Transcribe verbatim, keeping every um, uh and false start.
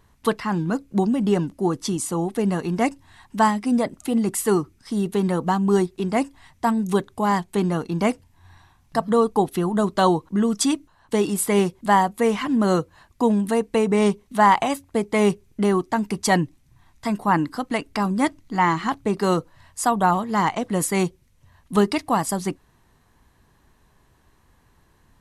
vượt hẳn mức bốn mươi điểm của chỉ số vê en Index và ghi nhận phiên lịch sử khi vê en ba mươi Index tăng vượt qua vê en Index. Cặp đôi cổ phiếu đầu tàu Blue Chip, vê i xê và vê hát em cùng vê pê bê và ét pê tê đều tăng kịch trần. Thanh khoản khớp lệnh cao nhất là hát pê giê, sau đó là ép lờ xê. Với kết quả giao dịch